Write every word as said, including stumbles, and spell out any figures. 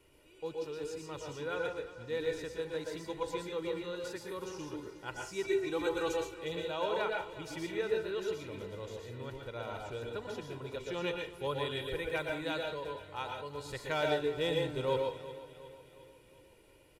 ocho décimas, humedad del setenta y cinco por ciento, viento del sector sur a siete kilómetros en la hora, visibilidad de doce kilómetros en nuestra ciudad. Estamos en comunicaciones con el precandidato a concejal dentro